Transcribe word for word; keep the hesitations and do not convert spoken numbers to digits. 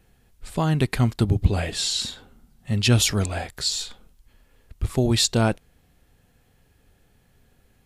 Find a comfortable place and just relax before we start.